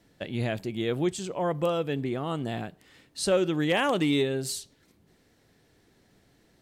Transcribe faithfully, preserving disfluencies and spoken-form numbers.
that you have to give, which is are above and beyond that. So the reality is,